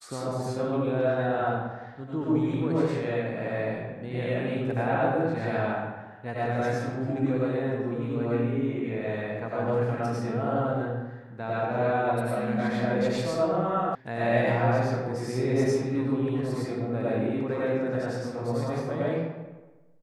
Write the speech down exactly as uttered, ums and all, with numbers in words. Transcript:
São, se não me engano, era no domingo, acho que é, é meia, meia entrada, já, já traz o público ali, né? Domingo ali, é, acabando o final de semana, dá pra encaixar, acho que só não é errado isso acontecer, esse domingo, segunda ali, por aí também nessas promoções também.